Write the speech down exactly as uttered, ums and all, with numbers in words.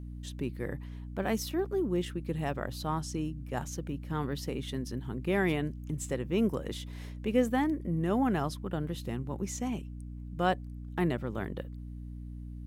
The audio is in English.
speaker, but I certainly wish we could have our saucy, gossipy conversations in Hungarian instead of English, because then no one else would understand what we say. But I never learned it.